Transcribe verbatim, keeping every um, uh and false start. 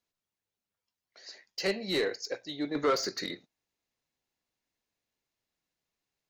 Ten years at the university.